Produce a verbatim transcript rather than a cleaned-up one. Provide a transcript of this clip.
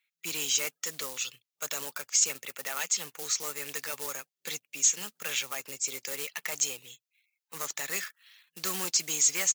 Переезжать ты должен, потому как всем преподавателям по условиям договора предписано проживать на территории академии. Во-вторых, думаю, тебе известно,